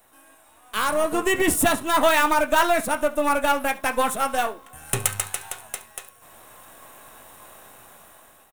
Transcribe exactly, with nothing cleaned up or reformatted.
আরো যদি বিশ্বাস না হয় আমার গালের সাথে তোমার গালটা একটা ঘষা দাও।